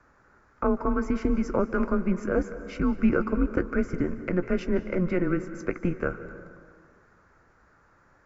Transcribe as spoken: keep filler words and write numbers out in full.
Our conversation this autumn convinced us she will be a committed president and a passionate and generous spectator.